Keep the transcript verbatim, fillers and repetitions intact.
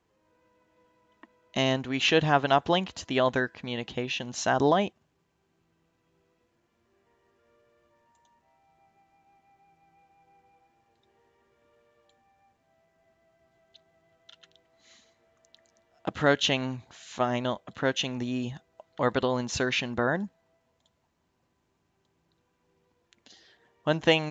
And we should have an uplink to the other communications satellite. Approaching final, approaching the orbital insertion burn. One thing